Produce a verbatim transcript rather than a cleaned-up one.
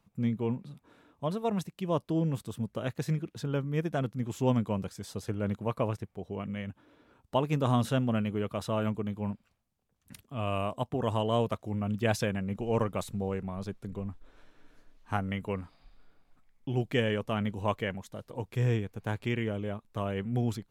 niin kuin, on se varmasti kiva tunnustus, mutta ehkä se, niin kuin, sille mietitään nyt niin kuin Suomen kontekstissa silleen, niin kuin vakavasti puhuen, niin palkintohan on semmoinen, niin kuin, joka saa jonkun niin kuin, ää, apurahalautakunnan jäsenen niin kuin orgasmoimaan sitten, kun hän niin kuin, lukee jotain niin kuin hakemusta, että okei, että tämä kirjailija tai muusikko